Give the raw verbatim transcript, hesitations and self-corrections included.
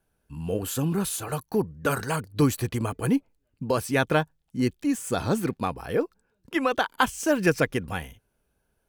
मौसम र सडकको डरलाग्दो स्थितिमा पनि बस यात्रा यति सहज रूपमा भयो कि म त आश्चर्यचकित भएँ!